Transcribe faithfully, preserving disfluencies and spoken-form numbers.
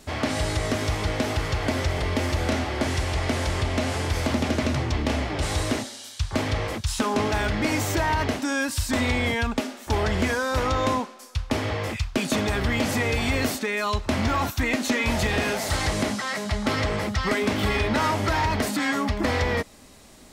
So let me set the scene for you. Each and every day is still, nothing changes. Breaking our backs to pay.